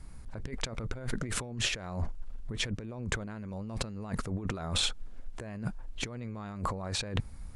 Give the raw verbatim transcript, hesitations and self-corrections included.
I picked up a perfectly formed shell, which had belonged to an animal not unlike the woodlouse. Then, joining my uncle, I said,